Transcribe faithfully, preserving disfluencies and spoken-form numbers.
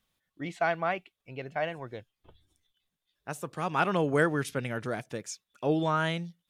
re-sign Mike, and get a tight end, we're good. That's the problem. I don't know where we're spending our draft picks. O-line,